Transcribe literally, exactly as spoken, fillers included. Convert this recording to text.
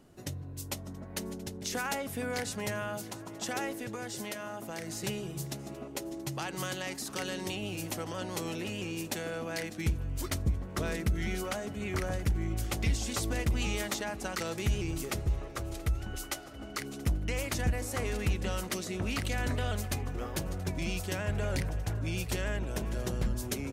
Try if you rush me off, try if you brush me off, I see. Bad man like Skull and me from unruly, girl, why be? Why be, why be, why be? Disrespect we and shot I go be, yeah. They try to say we done, pussy we can done. We can done, we can done, done. We